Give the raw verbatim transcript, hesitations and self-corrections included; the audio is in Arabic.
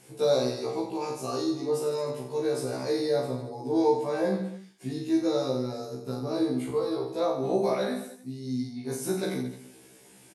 انت يحط واحد صعيدي مثلا في قرية سياحية، فالموضوع فاهم في كده تباين شوية وبتاع، وهو عرف يجسد لك